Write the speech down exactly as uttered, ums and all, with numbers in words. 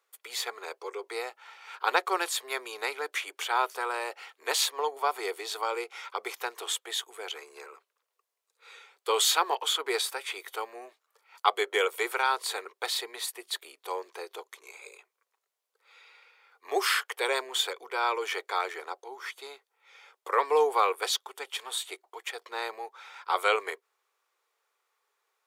v písemné podobě a nakonec mě mí nejlepší přátelé nesmlouvavě vyzvali, abych tento spis uveřejnil. To samo o sobě stačí k tomu, aby byl vyvrácen pesimistický tón této knihy. Muž, kterému se událo, že káže na poušti, promlouval ve skutečnosti k početnému a velmi